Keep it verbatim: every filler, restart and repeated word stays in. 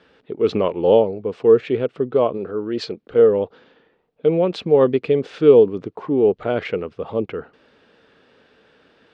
It was not long before she had forgotten her recent peril, and once more became filled with the cruel passion of the hunter.